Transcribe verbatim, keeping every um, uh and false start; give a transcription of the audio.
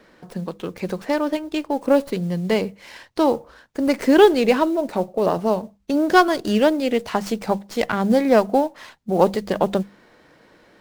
같은 것도 계속 새로 생기고 그럴 수 있는데 또 근데 그런 일이 한 번 겪고 나서 인간은 이런 일을 다시 겪지 않으려고 뭐 어쨌든 어떤